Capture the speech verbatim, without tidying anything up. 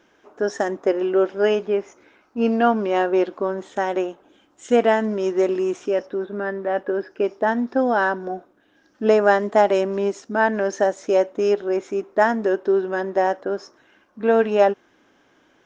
ante los reyes, y no me avergonzaré. Serán mi delicia tus mandatos que tanto amo. Levantaré mis manos hacia ti recitando tus mandatos. Gloria al